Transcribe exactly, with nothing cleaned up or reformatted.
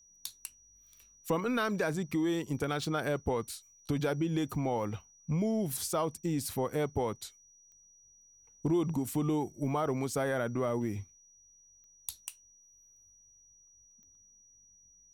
From Nnamdi Azikiwe International Airport to Jabi Lake Mall, move southeast for airport. Road go follow Umaru Musa Yar'Adua way.